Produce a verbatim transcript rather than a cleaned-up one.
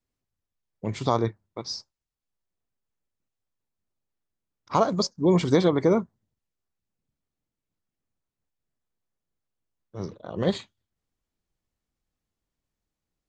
ونشوط عليه بس. حلقة باسكت بول ما شفتهاش قبل كده؟ آه، ماشي.